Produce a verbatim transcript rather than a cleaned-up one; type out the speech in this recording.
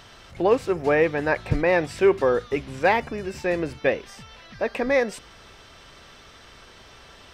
Explosive Wave and that Command Super exactly the same as base. That Command